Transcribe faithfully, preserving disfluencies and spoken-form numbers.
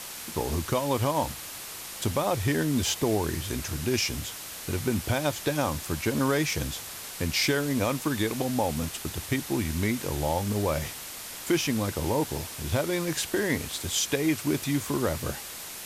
people who call it home. It's about hearing the stories and traditions that have been passed down for generations and sharing unforgettable moments with the people you meet along the way. Fishing like a local is having an experience that stays with you forever.